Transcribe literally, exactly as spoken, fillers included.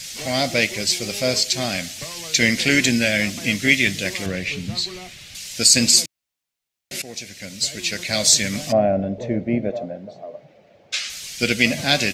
require bakers for the first time to include in their ingredient declarations the synthetic fortificants, which are calcium, iron and two B vitamins, that have been added